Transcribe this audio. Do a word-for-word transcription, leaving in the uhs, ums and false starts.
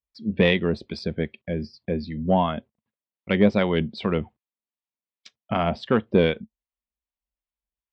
vague or as specific as as you want. But I guess I would sort of uh, skirt the